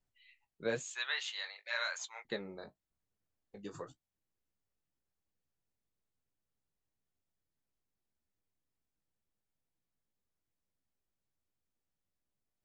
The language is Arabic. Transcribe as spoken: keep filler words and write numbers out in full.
بس ماشي يعني، لا بأس، ممكن ندي فرصة.